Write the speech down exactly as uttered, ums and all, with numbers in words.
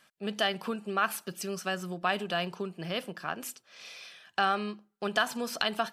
mit deinen Kunden machst, beziehungsweise wobei du deinen Kunden helfen kannst. Ähm, und das muss einfach